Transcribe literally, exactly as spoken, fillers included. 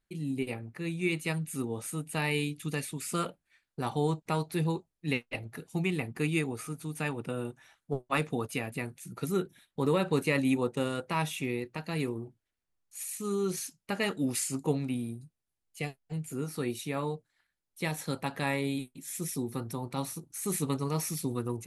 一两个月这样子，我是在住在宿舍，然后到最后两个后面两个月，我是住在我的我外婆家这样子。可是我的外婆家离我的大学大概有四十，大概五十公里这样子，所以需要驾车大概四十五分钟到四四十分钟到四十五分钟